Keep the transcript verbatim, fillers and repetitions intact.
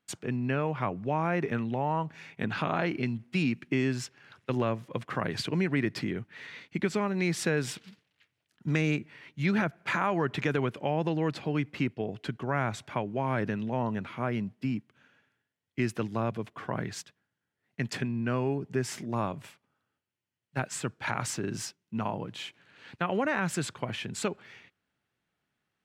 and know how wide and long and high and deep is the love of Christ. So let me read it to you. He goes on and he says, may you have power together with all the Lord's holy people to grasp how wide and long and high and deep is the love of Christ, and to know this love that surpasses knowledge. Now, I want to ask this question. So